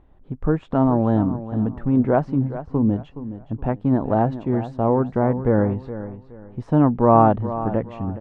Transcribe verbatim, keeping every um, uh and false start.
He perched on a limb, and between dressing his plumage and pecking at last year's sour-dried berries, he sent abroad his prediction.